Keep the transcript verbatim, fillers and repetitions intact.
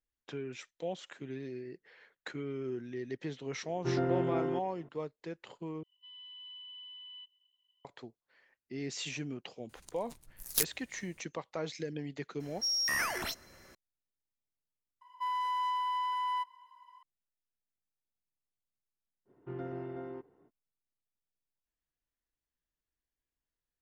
euh, je pense que les, que les, les pièces de rechange, normalement, ils doivent être euh, partout. Et si je me trompe pas, est-ce que tu, tu partages la même idée que moi?